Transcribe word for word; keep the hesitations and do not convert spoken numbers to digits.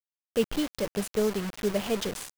They peeped at this building through the hedges.